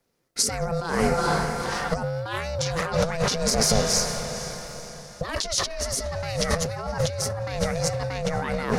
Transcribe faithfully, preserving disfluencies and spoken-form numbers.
Say remind. Remind you how great Jesus is. Not just Jesus in the manger, because we all love Jesus in the manger, and he's in the manger right now.